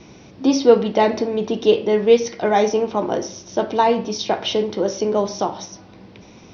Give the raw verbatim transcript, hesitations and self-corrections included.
This will be done to mitigate the risk arising from a supply disruption to a single source.